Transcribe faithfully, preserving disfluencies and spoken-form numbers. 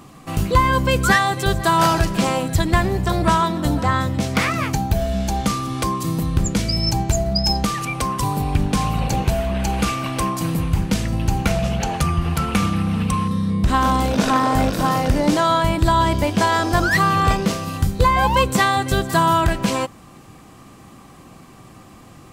แล้วไปเจอเจ้าจระเข้เท่านั้นต้องร้องดังๆพายพายพายเรือน้อยลอยไปตามลำธารแล้วไปเจอเจ้าจระเข้